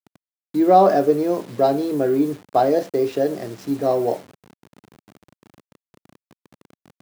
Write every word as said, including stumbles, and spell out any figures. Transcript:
Irau Avenue, Brani Marine Fire Station and Seagull Walk